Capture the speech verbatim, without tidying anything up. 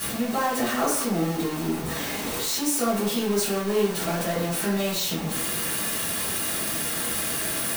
We buy the house wounded. She saw that he was relieved by that information.